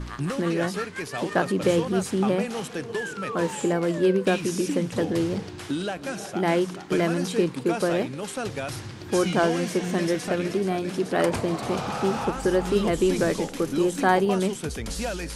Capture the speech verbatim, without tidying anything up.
मिल रहा है, ये काफ़ी बैगी सी है और इसके अलावा ये भी काफ़ी डिसेंट लग रही है। लाइट लेमन शेड के ऊपर है, four thousand six hundred seventy nine की प्राइस रेंज में इतनी खूबसूरत सी हैवी एम्ब्रॉयडर्ड कुर्ती है। सारी हमें